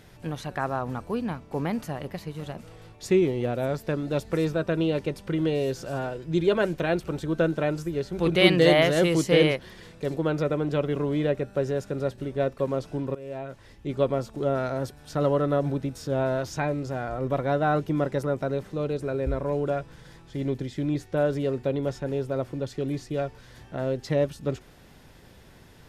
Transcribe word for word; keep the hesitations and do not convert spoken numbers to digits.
no s'acaba una cuina, comença, eh que sí, Josep? Sí, i ara estem, després de tenir aquests primers, eh, diríem entrants, però han sigut entrants, diguéssim, potents, contundents, eh? eh? Sí, potents, sí. Que hem començat amb en Jordi Rovira, aquest pagès que ens ha explicat com es conrea i com es, eh, s'elaboren embotits eh, sants, el Berguedà, el Quim Marquès Natàlia Flores, l'Helena Roura, o sigui, nutricionistes, i el Toni Massanés de la Fundació Alícia, eh, xefs, doncs